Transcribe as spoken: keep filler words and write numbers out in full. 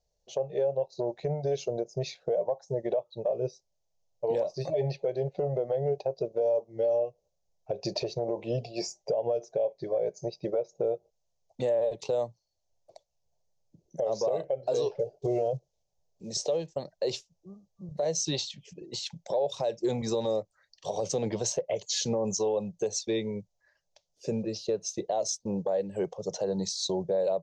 schon eher noch so kindisch und jetzt nicht für Erwachsene gedacht und alles. Aber ja. was ich eigentlich bei den Filmen bemängelt hätte, wäre mehr halt die Technologie, die es damals gab, die war jetzt nicht die beste. Ja, klar. Aber, aber Story fand ich also cool, ja. Die Story von, ich weißt du, ich, ich brauche halt irgendwie so eine, ich brauche halt so eine gewisse Action und so und deswegen finde ich jetzt die ersten beiden Harry Potter Teile nicht so geil. Ab